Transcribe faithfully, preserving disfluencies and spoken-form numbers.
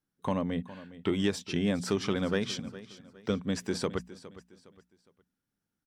economy to E S G and social innovation. Don't miss this opportunity.